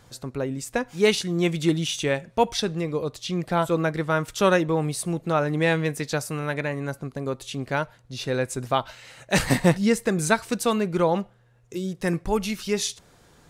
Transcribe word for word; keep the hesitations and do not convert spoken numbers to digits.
tą playlistę. Jeśli nie widzieliście poprzedniego odcinka, co nagrywałem wczoraj, było mi smutno, ale nie miałem więcej czasu na nagranie następnego odcinka. Dzisiaj lecę dwa. Jestem zachwycony grą i ten podziw jest